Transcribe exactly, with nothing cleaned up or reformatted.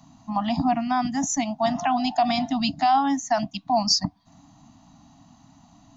Molejo Hernández se encuentra únicamente ubicado en Santiponce.